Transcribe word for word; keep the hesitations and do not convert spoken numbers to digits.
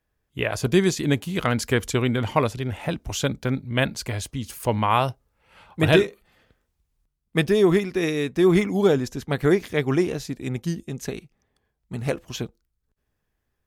Ja, så det hvis energiregnskabsteorien den holder sig, det er en halv procent, den mand skal have spist for meget. Men halv... det, men det er jo helt, det er jo helt urealistisk. Man kan jo ikke regulere sit energiindtag med en halv procent.